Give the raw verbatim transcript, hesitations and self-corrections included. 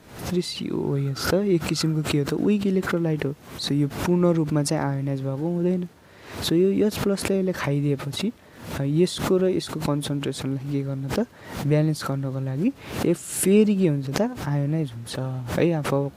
दृश्य हो यस त एक किसिमको के हो त विक इलेक्ट्रोलाइट हो। सो यो पूर्ण रूपमा चाहिँ आयोनाइज भएको हुँदैन। सो यो एच प्लसले यसले खाइदिएपछि यसको र यसको कन्सन्ट्रेसनलाई के गर्न त ब्यालेन्स गर्नको लागि यो फेरि के हुन्छ त आयोनाइज हुन्छ है। अब